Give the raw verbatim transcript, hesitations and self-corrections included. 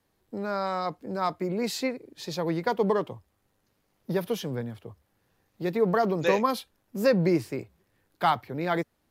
να, να απειλήσει σε εισαγωγικά τον πρώτο. Γι' αυτό συμβαίνει αυτό. Γιατί ο Μπράντον ναι. Τόμας δεν πείθει κάποιον.